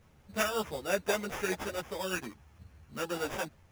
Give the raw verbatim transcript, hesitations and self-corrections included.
Powerful. That demonstrates an authority. Remember the